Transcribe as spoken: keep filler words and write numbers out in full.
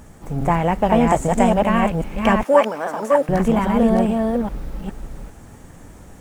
สินใจแล้วก็ยังตัดสินใจไม่ได้แกพูดเหมือนว่าสองสามเดือนที่แล้วเลย